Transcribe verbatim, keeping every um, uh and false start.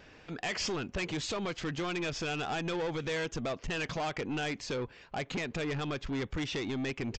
Excellent. Thank you so much for joining us. And I know over there it's about ten o'clock at night, so I can't tell you how much we appreciate you making